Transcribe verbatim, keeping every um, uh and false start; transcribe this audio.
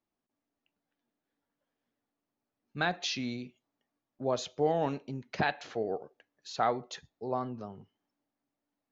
McShea was born in Catford, South London.